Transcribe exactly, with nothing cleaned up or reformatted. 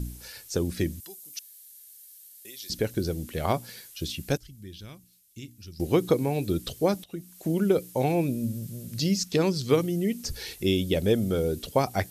Ça vous fait beaucoup de choses. Et j'espère que ça vous plaira. Je suis Patrick Béja et je vous recommande trois trucs cool en dix, quinze, vingt minutes. Et il y a même trois hacks